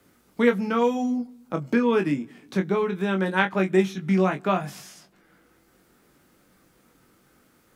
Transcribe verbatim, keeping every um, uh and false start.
We have no ability to go to them and act like they should be like us.